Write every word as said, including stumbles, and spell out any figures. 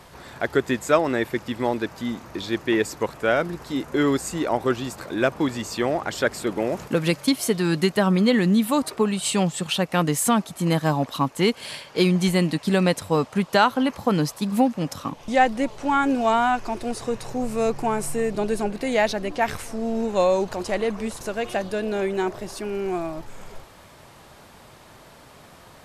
À côté de ça, on a effectivement des petits G P S portables qui eux aussi enregistrent la position à chaque seconde. L'objectif, c'est de déterminer le niveau de pollution sur chacun des cinq itinéraires empruntés. Et une dizaine de kilomètres plus tard, les pronostics vont bon train. Il y a des points noirs quand on se retrouve coincé dans des embouteillages à des carrefours euh, ou quand il y a les bus. C'est vrai que ça donne une impression... Euh